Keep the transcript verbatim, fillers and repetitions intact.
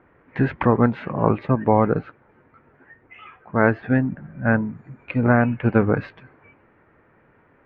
This province also borders Qazvin and Gilan to the west.